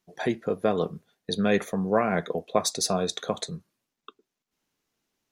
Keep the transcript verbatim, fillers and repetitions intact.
paper vellum is made from rag or plasticized cotton.